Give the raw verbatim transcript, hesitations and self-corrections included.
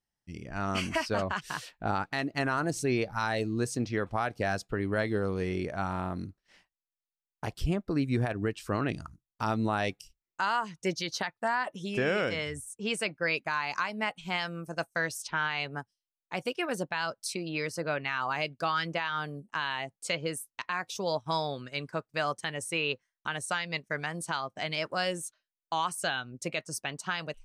Um, so, uh, and, and honestly, I listen to your podcast pretty regularly. Um, I can't believe you had Rich Froning on. I'm like, ah, oh, did you check that? He dude. is, he's a great guy. I met him for the first time. I think it was about two years ago now. I had gone down uh, to his actual home in Cookeville, Tennessee on assignment for Men's Health. And it was awesome to get to spend time with